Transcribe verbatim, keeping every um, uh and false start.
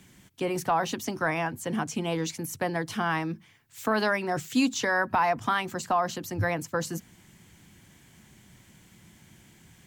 getting scholarships and grants and how teenagers can spend their time furthering their future by applying for scholarships and grants versus